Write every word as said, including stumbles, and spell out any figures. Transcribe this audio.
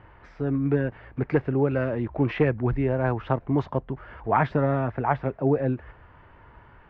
مثل الولا يكون شاب، وهذه راهو شرط مسقط، وعشرة في العشرة الأوائل